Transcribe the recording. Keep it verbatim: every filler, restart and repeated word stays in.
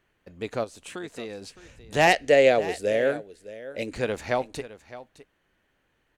Because the truth is, that day I was there and could have helped it.